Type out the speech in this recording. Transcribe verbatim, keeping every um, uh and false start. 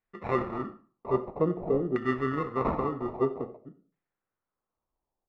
Revue, contraint de devenir vassal de Roquencourt.